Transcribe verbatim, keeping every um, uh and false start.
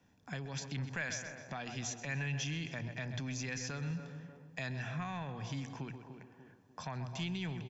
I was impressed by his energy and enthusiasm and how he could continue